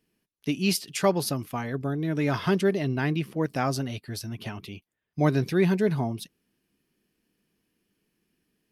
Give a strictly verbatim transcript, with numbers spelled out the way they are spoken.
The East Troublesome Fire burned nearly one hundred ninety-four thousand acres in the county, more than three hundred homes,